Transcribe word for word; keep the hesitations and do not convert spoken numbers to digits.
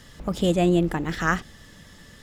โอเคใจเย็นก่อนนะคะ